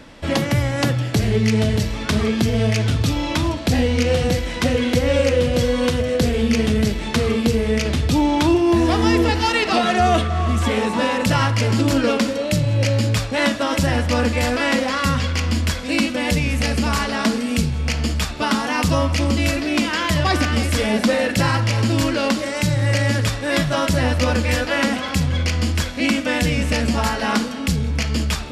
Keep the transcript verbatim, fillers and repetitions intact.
¡Vamos, mi favorito! Y si es verdad que tú lo ves, entonces ¿por qué me llamas y me dices palabrí para confundir mi alma? Y si es verdad que tú lo quieres, entonces ¿por qué me y me dices palabrí